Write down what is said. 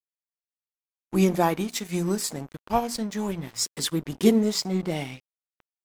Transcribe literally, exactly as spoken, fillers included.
We invite each of you listening to pause and join us as we begin this new day.